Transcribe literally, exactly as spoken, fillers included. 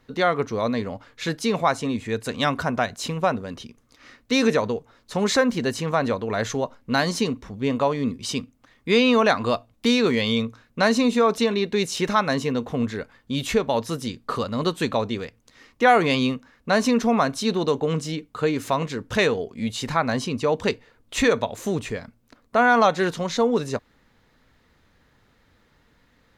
第二个主要内容是进化心理学怎样看待侵犯的问题。第一个角度，从身体的侵犯角度来说，男性普遍高于女性，原因有两个。第一个原因，男性需要建立对其他男性的控制，以确保自己可能的最高地位。第二个原因，男性充满嫉妒的攻击可以防止配偶与其他男性交配，确保父权。当然了，这是从生物的角度。